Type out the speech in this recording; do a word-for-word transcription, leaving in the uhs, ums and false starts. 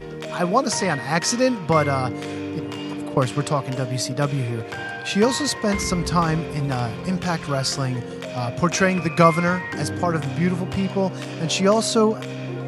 I want to say on accident, but uh, you know, of course, we're talking W C W here. She also spent some time in uh, Impact Wrestling, uh, portraying the Governor as part of the Beautiful People, and she also